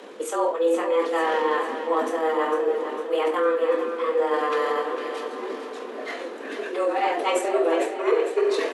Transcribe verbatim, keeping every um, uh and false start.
It's all when you tell me uh, what uh, we have done and uh, no, thanks to you guys.